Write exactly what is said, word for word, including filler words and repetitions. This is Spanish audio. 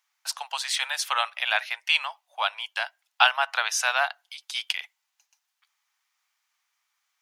Las composiciones fueron El Argentino, Juanita, Alma Atravesada y Quique.